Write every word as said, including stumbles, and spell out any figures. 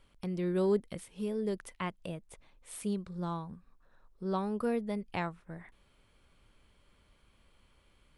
and the road as he looked at it seemed long, longer than ever.